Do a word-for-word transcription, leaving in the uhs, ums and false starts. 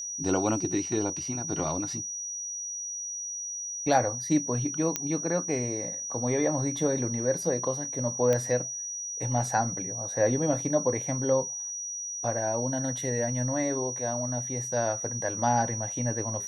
de lo bueno que te dije de la piscina, pero aún así. Claro, sí, pues yo, yo yo creo que, como ya habíamos dicho, el universo de cosas que uno puede hacer es más amplio. O sea, yo me imagino, por ejemplo, para una noche de Año Nuevo, que hagan una fiesta frente al mar, imagínate con los